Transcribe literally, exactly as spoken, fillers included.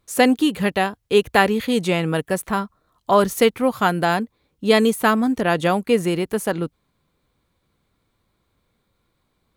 سنکیگھٹا ایک تاریخی جین مرکز تھا اور سیٹرو خاندان یعنی سامنت راجاؤں کے زیر تسلط